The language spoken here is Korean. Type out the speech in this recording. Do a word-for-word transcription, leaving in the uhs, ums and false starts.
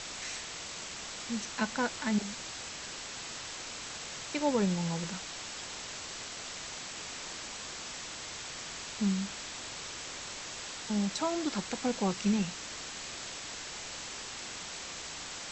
아까, 아니, 식어버린 건가 보다. 응. 어, 처음도 답답할 것 같긴 해.